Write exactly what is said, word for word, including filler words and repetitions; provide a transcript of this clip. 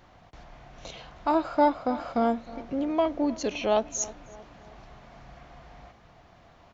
ахахаха не могу держаться